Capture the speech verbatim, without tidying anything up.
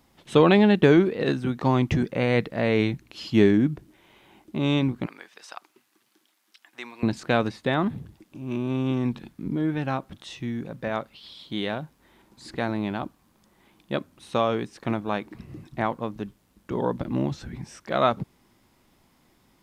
So what I'm going to do is we're going to add a cube, and we're going to move this up. Then we're going to scale this down and move it up to about here, scaling it up. Yep, so it's kind of like out of the door a bit more, so we can scale up.